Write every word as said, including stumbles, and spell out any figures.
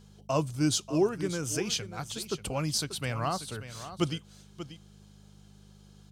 of this of organization, this organization, not just the twenty-six man roster, roster, but the but the